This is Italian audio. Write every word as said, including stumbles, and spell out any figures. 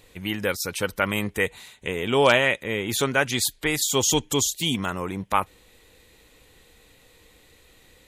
Wilders certamente eh, lo è, eh, i sondaggi spesso sottostimano l'impatto